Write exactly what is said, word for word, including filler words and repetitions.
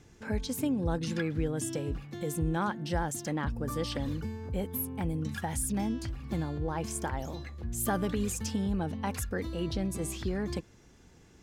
Purchasing luxury real estate is not just an acquisition, it's an investment in a lifestyle. Sotheby's team of expert agents is here to